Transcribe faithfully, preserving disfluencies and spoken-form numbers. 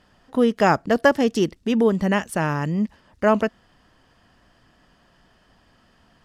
คุยกับดร.ไพจิตรวิบูลย์ธนสารรองประ